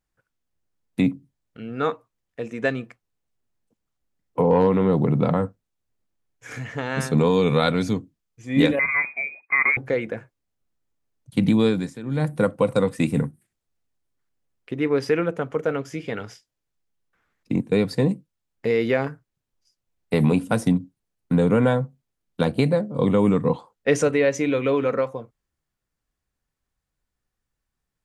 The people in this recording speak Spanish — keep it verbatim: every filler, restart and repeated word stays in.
Sí. No, el Titanic. Oh, no me acordaba. Me sonó raro eso. Sí, la Ya. buscadita. ¿Qué tipo de de células transportan oxígeno? ¿Qué tipo de células transportan oxígenos? ¿Sí? ¿Te doy opciones? Eh, ya. Es muy fácil. ¿Neurona, plaqueta o glóbulo rojo? Eso te iba a decir los glóbulos rojos.